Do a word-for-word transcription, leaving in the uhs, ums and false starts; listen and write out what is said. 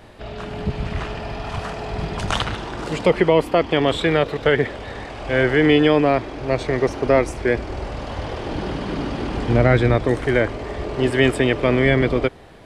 Już to chyba ostatnia maszyna tutaj wymieniona w naszym gospodarstwie. Na razie na tą chwilę nic więcej nie planujemy. To